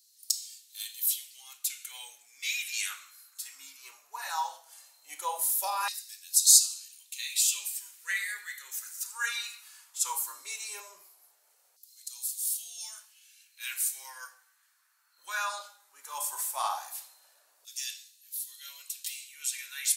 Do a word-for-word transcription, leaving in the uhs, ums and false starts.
And if you want to go medium to medium well, you go five minutes aside, okay? So for rare, we go for three. So for medium, we go for four. And for well, we go for five. Again, if we're going to be using a nice